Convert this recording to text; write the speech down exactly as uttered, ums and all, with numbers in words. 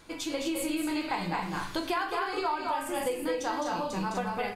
अच्छी लगी, इसलिए मैंने पहना। तो क्या क्या मेरी और ड्रेसेस देखना चाहोगे जहाँ पर